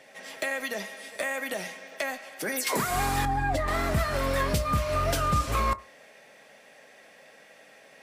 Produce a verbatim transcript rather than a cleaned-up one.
Every day, every day, every day.